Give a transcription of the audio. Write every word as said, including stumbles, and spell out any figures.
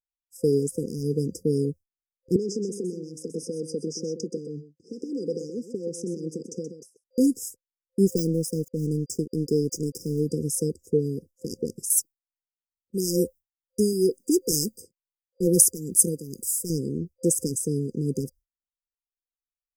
phase that I went through. I mentioned this in my last episode, so be sure to go hop on over there for some mindset tips if you find yourself wanting to engage in a calorie deficit for fat loss. Now, the feedback or response that I got from discussing my deficit